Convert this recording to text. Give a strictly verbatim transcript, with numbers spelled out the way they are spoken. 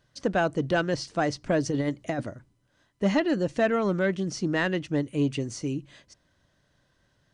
about the dumbest vice president ever. The head of the Federal Emergency Management Agency